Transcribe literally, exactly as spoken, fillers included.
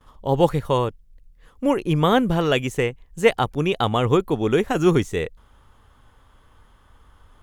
অৱশেষত! মোৰ ইমান ভাল লাগিছে যে আপুনি আমাৰ হৈ ক'বলৈ সাজু হৈছে